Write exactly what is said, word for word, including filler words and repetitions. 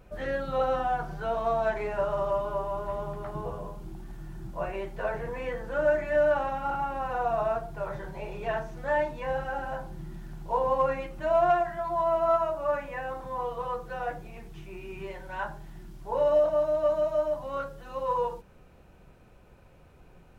Заря, ой, тоже не заря, тоже не ясная, ой, тоже моя молода дівчина, по воду.